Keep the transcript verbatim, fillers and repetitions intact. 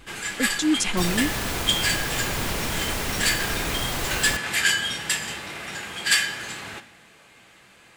Do tell me.